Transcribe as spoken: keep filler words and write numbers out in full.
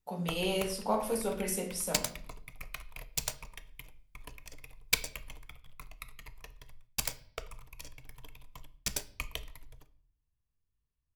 começo? Qual que foi sua percepção?